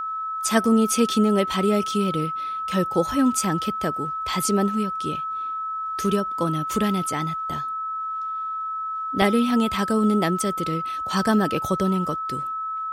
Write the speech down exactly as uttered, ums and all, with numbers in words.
자궁이 제 기능을 발휘할 기회를 결코 허용치 않겠다고 다짐한 후였기에 두렵거나 불안하지 않았다. 나를 향해 다가오는 남자들을 과감하게 걷어낸 것도